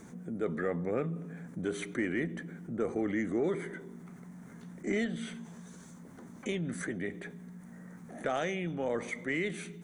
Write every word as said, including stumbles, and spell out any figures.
The Brahman, the Spirit, the Holy Ghost is infinite. Time or space